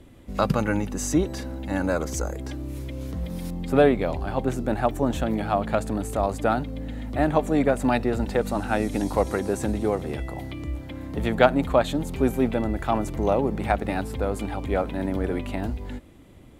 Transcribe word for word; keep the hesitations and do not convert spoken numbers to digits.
up underneath the seat and out of sight. So there you go. I hope this has been helpful in showing you how a custom install is done, and hopefully you got some ideas and tips on how you can incorporate this into your vehicle. If you've got any questions, please leave them in the comments below. We'd be happy to answer those and help you out in any way that we can.